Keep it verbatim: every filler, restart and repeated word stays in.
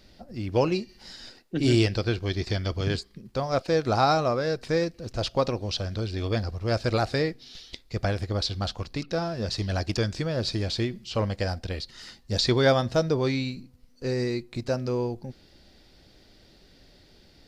y boli. Y entonces voy diciendo, pues tengo que hacer la A, la B, C, estas cuatro cosas. Entonces digo, venga, pues voy a hacer la C, que parece que va a ser más cortita, y así me la quito de encima, y así, y así, solo me quedan tres. Y así voy avanzando, voy eh, quitando